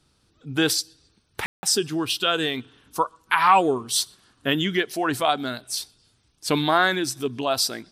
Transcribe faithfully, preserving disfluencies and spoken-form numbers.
this passage we're studying for hours, and you get forty-five minutes. So mine is the blessing.